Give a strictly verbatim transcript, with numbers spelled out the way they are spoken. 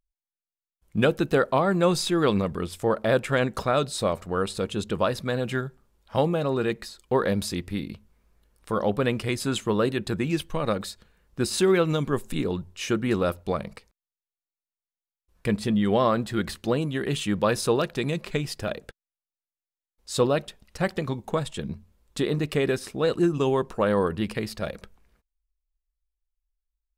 Note that there are no serial numbers for Adtran cloud software such as Device Manager, Home Analytics, or M C P. For opening cases related to these products, the serial number field should be left blank. Continue on to explain your issue by selecting a case type. Select Technical Question to indicate a slightly lower priority case type.